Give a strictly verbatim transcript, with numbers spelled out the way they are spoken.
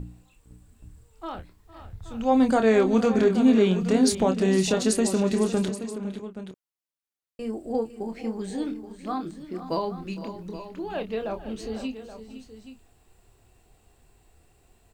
Sunt oameni care udă grădinile intens, poate, și acesta este motivul pentru... O, o fi uzând, doamnă, fi ca o bidubutoaie de la, cum să zic.